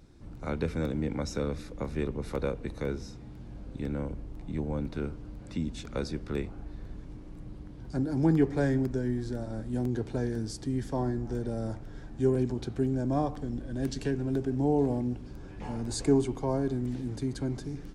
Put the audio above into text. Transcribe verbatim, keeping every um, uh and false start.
I'll definitely make myself available for that because, you know, you want to teach as you play. And, and when you're playing with those uh, younger players, do you find that uh, you're able to bring them up and, and educate them a little bit more on uh, the skills required in, in T twenty?